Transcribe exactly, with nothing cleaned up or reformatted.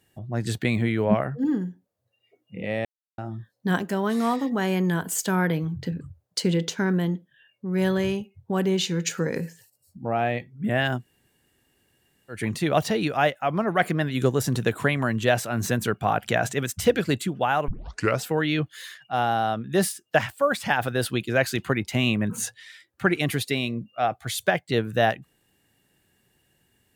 like just being who you are. Mm-hmm. Yeah. Not going all the way and not starting to to determine really what is your truth. Right. Yeah. Searching too. I'll tell you, I, I'm going to recommend that you go listen to the Kramer and Jess Uncensored podcast. If it's typically too wild of a podcast for you, um, this the first half of this week is actually pretty tame. And it's pretty interesting uh, perspective that